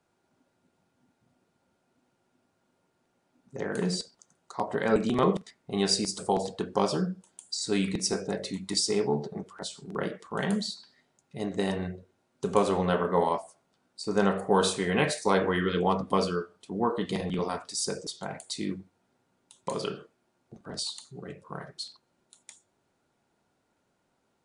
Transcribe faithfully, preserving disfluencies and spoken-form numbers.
There it is, Copter L E D mode, and you'll see it's defaulted to buzzer. So you could set that to disabled and press right params, and then the buzzer will never go off. So then, of course, for your next flight where you really want the buzzer to work again, you'll have to set this back to buzzer and press right params.